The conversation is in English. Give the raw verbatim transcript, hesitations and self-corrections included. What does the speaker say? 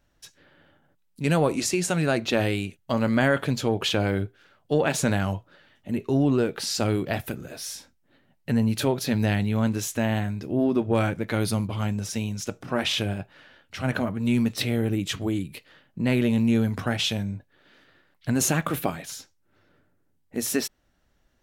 You know what? You see somebody like Jay on an American talk show or S N L, and it all looks so effortless. And then you talk to him there and you understand all the work that goes on behind the scenes, the pressure, trying to come up with new material each week, nailing a new impression, and the sacrifice. It's just